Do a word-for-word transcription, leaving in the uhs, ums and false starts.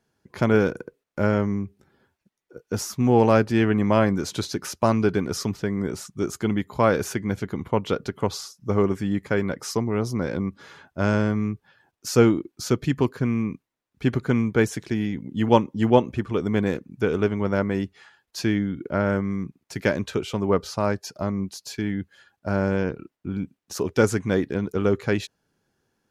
kind of um, a small idea in your mind that's just expanded into something that's that's going to be quite a significant project across the whole of the U K next summer, isn't it? And um, so so people can people can basically you want you want people at the minute that are living with M E to um, to get in touch on the website and to uh, sort of designate an, a location